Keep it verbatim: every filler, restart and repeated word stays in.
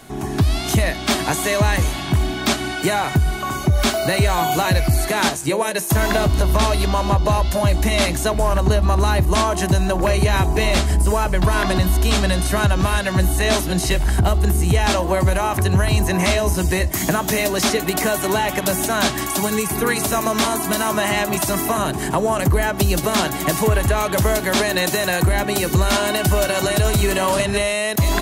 Yeah, I say like, yeah, they all light up the skies. Yo, I just turned up the volume on my ballpoint pen, cause I wanna live my life larger than the way I've been. So I've been rhyming and scheming and trying to minor in salesmanship up in Seattle, where it often rains and hails a bit, and I'm pale as shit because of lack of the sun. So in these three summer months, man, I'ma have me some fun. I wanna grab me a bun and put a dog a burger in it, then I grab me a blunt and put a little you know in it.